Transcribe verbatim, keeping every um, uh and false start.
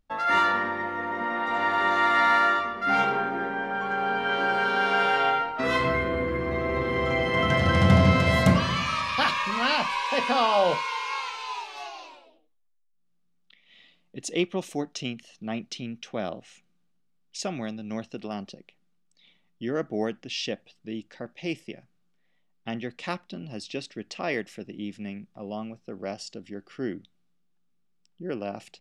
Pickle! It's April fourteenth, nineteen twelve, somewhere in the North Atlantic. You're aboard the ship, the Carpathia, and your captain has just retired for the evening along with the rest of your crew. You're left